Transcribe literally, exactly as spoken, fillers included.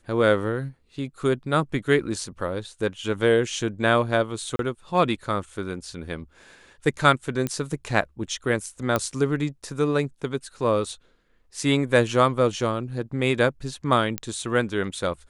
However, he could not be greatly surprised that Javert should now have a sort of haughty confidence in him, the confidence of the cat which grants the mouse liberty to the length of its claws. Seeing that Jean Valjean had made up his mind to surrender himself,